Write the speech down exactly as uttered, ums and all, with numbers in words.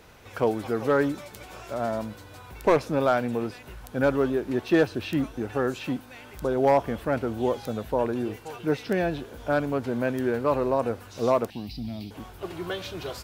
Cows, they're very um, personal animals. In other words, you, you chase the sheep, you herd sheep, but you walk in front of goats and they follow you. They're strange animals in many ways, got a lot of, a lot of personality. You mentioned just